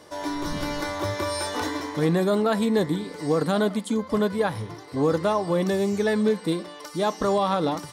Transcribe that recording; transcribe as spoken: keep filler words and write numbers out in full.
वैनगंगा ही नदी वर्धा नदीची उपनदी आहे. वर्धा वैनगंगेला मिळते. या प्रवाहाला